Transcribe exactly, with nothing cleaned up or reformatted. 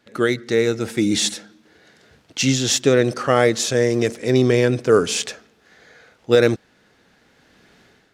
Great day of the feast, Jesus stood and cried, saying, "If any man thirst, let him